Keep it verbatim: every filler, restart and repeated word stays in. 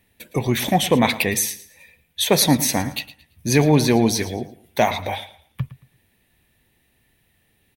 rue François Marquès, soixante-cinq, zéro zéro zéro, Tarbes